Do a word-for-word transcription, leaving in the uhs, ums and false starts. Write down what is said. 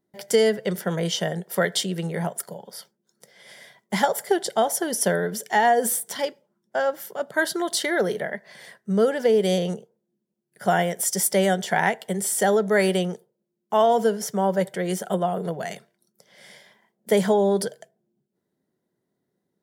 effective information for achieving your health goals. A health coach also serves as type of a personal cheerleader, motivating clients to stay on track and celebrating all the small victories along the way. They hold